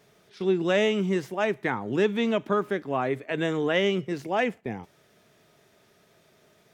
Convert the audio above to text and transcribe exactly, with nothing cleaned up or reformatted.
actually laying his life down, living a perfect life, and then laying his life down.